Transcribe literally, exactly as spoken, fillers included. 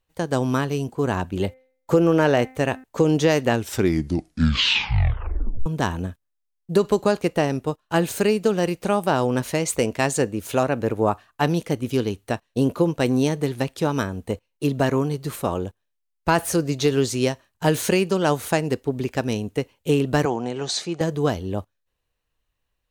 da un male incurabile, con una lettera congeda Alfredo e condanna. Dopo qualche tempo, Alfredo la ritrova a una festa in casa di Flora Bervois, amica di Violetta, in compagnia del vecchio amante, il barone Dufoll. Pazzo di gelosia, Alfredo la offende pubblicamente e il barone lo sfida a duello.